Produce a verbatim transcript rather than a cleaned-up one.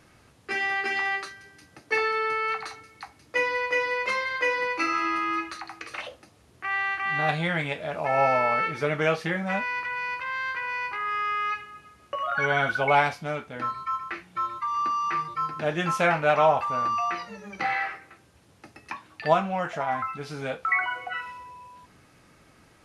Not hearing it at all. Is anybody else hearing that? That was the last note there. That didn't sound that off though. One more try. This is it.